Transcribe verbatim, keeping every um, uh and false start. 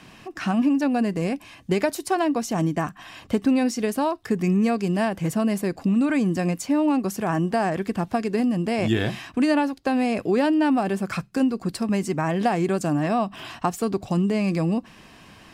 강 행정관에 대해 내가 추천한 것이 아니다. 대통령실에서 그 능력이나 대선에서의 공로를 인정해 채용한 것으로 안다. 이렇게 답하기도 했는데 예. 우리나라 속담에 오얏나무 아래서 가끈도 고쳐매지 말라 이러잖아요. 앞서도 권대행의 경우